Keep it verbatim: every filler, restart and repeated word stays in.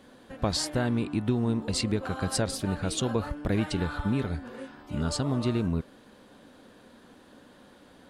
постами и думаем о себе как о царственных особах, правителях мира, на самом деле мы